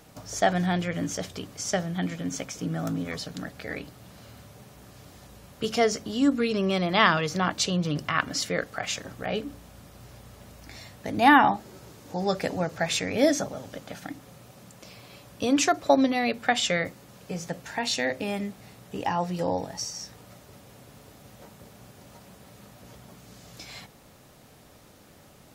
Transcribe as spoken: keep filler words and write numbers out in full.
seven hundred sixty millimeters of mercury. Because you breathing in and out is not changing atmospheric pressure, right? But now we'll look at where pressure is a little bit different. Intrapulmonary pressure is the pressure in the alveolus.